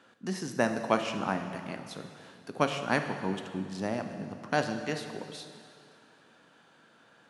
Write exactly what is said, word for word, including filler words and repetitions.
This is then the question I am to answer, the question I propose to examine in the present discourse.